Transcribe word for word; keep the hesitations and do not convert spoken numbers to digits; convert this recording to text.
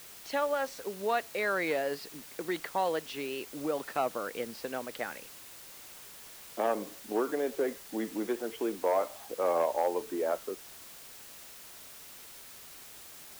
Tell us what areas Recology will cover in Sonoma County. Um, we're going to take, we've, we've essentially bought uh, all of the assets